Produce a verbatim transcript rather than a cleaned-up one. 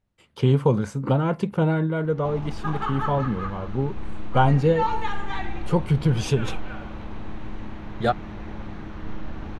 Keyif alırsın. Ben artık Fenerlilerle dalga geçtiğimde keyif almıyorum abi. Bu bence çok kötü bir şey. Ya